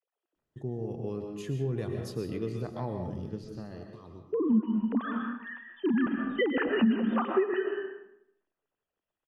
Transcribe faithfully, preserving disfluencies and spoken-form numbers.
过我去过两次，一个是在澳门，一个是在大陆。